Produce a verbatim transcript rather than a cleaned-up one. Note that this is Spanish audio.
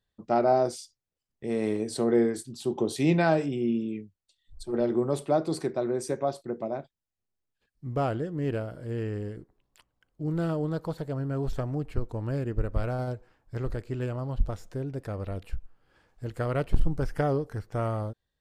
contaras eh, sobre su cocina y sobre algunos platos que tal vez sepas preparar. Vale, mira, eh, una, una cosa que a mí me gusta mucho comer y preparar es lo que aquí le llamamos pastel de cabracho. El cabracho es un pescado que está